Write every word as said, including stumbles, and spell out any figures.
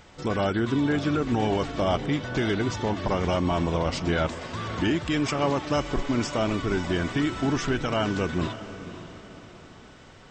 Radio dinleyiciler Novat'taki tegelik stol programmamıza başlayar. Büyük Yeni Şagavatlar Türkmenistan'ın prezidenti Uruş veteranlarının